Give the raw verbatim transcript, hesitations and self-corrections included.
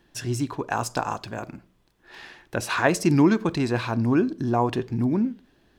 das Risiko erster Art werden. Das heißt, die Nullhypothese H null lautet nun,